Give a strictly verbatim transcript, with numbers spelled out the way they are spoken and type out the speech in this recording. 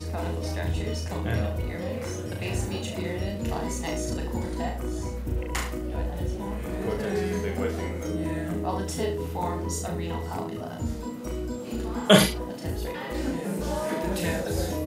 Conical structures, colloidal pyramids. The base of each pyramid lies next to the cortex. You know what that is now? Cortex is the big white thing in the... Yeah. While the tip forms a renal palpula. The tip's right here. The tip.